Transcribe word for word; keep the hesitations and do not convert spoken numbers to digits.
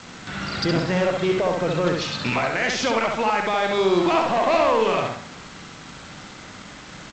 Hirap na hirap dito, Converge. Malesio with a flyby move. Oh, oh, oh.